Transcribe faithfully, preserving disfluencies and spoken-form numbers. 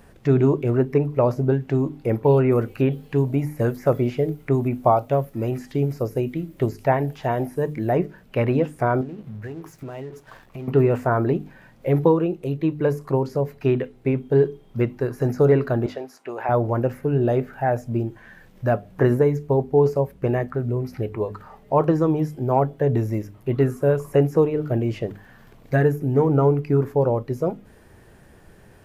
to do everything possible to empower your kid to be self-sufficient, to be part of mainstream society, to stand chance at life, career, family, bring smiles into your family. Empowering eighty plus crores of kid people with sensorial conditions to have wonderful life has been the precise purpose of Pinnacle Blooms Network. Autism is not a disease, it is a sensorial condition. There is no known cure for autism.